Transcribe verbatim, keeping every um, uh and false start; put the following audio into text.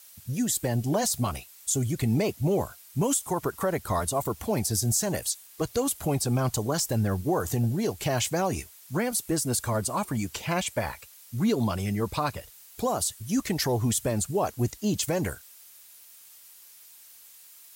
You spend less money, so you can make more. Most corporate credit cards offer points as incentives, but those points amount to less than their worth in real cash value. Ramps business cards offer you cash back, real money in your pocket. Plus, you control who spends what with each vendor.